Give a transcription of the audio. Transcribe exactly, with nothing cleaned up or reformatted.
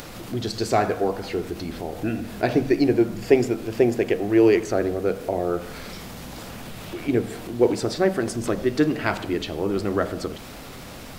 we just decide that orchestra is the default. Mm. I think that, you know, the things that the things that get really exciting with it are, you know, what we saw tonight, for instance, like it didn't have to be a cello. There was no reference of